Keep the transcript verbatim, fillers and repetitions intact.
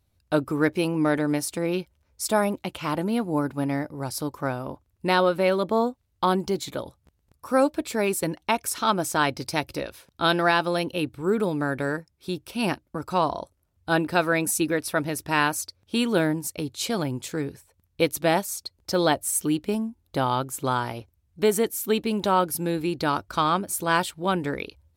a gripping murder mystery starring Academy Award winner Russell Crowe. Now available on digital. Crowe portrays an ex-homicide detective unraveling a brutal murder he can't recall. Uncovering secrets from his past, he learns a chilling truth. It's best to let sleeping dogs lie. Visit sleeping dogs movie dot com slash Wondery